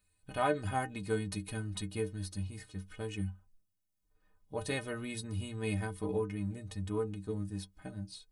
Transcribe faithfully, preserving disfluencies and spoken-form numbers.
But I'm hardly going to come to give Mister Heathcliff pleasure. Whatever reason he may have for ordering Linton to undergo this penance,